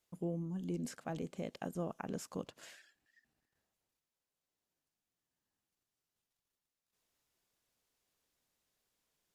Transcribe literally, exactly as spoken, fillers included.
Ruhm, Lebensqualität, also alles gut.